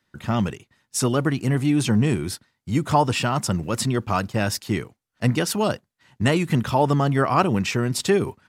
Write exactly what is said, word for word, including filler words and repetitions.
comedy, celebrity interviews, or news, you call the shots on what's in your podcast queue. And guess what? Now you can call them on your auto insurance too